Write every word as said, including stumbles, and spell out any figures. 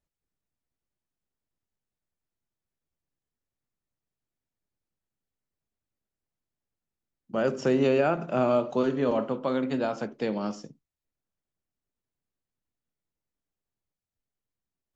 बहुत सही है यार, अ, कोई भी ऑटो पकड़ के जा सकते हैं वहां से।